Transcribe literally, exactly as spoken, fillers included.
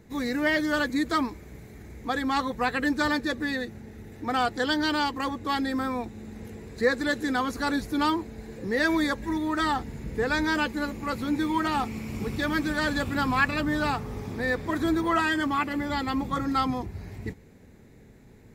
ఇరవై ఐదు వేల జీతం మరి మాకు ప్రకటించాలని చెప్పి మన తెలంగాణ ప్రభుత్వాన్ని మేము చేతులెత్తి నమస్కరిస్తున్నాం. మేము ఎప్పుడు కూడా తెలంగాణ వచ్చినప్పుడు సుంది కూడా ముఖ్యమంత్రి గారు చెప్పిన మాటల మీద మేము ఎప్పటి సుంది కూడా ఆయన మాట మీద నమ్ముకొని ఉన్నాము.